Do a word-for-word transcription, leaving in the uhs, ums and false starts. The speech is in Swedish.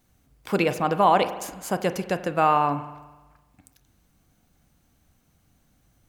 på det som hade varit. Så att jag tyckte att det var